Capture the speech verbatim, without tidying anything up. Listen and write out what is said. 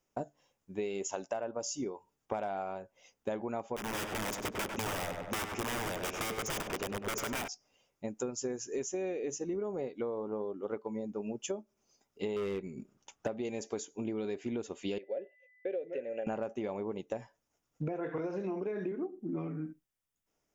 de saltar al vacío para de alguna forma ya no pasa más. Entonces ese, ese libro me lo, lo, lo recomiendo mucho. Eh, también es pues un libro de filosofía igual, pero tiene una narrativa muy bonita. ¿Me recuerdas el nombre del libro? No.